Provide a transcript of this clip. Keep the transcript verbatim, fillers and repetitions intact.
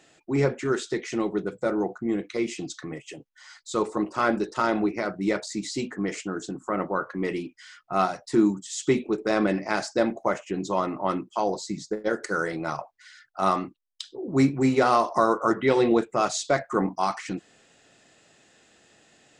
We have jurisdiction over the Federal Communications Commission. So from time to time, we have the F C C commissioners in front of our committee uh, to speak with them and ask them questions on, on policies they're carrying out. Um, we we uh, are, are dealing with uh, spectrum auctions.